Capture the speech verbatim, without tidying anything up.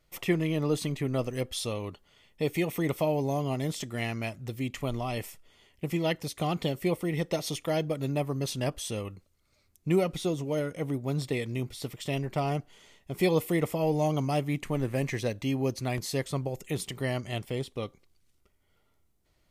for tuning in and listening to another episode. Hey, feel free to follow along on Instagram at the V Twin Life. And if you like this content, feel free to hit that subscribe button and never miss an episode. New episodes will air every Wednesday at noon Pacific Standard Time. And feel free to follow along on my V Twin adventures at D Woods ninety-six on both Instagram and Facebook.